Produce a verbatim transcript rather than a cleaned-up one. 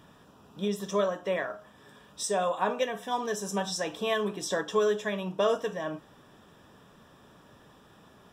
use the toilet there. So I'm going to film this as much as I can. We can start toilet training both of them.